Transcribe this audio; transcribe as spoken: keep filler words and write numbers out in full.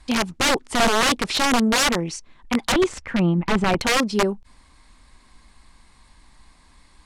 to have boats and a lake of shining waters, and ice cream, as I told you.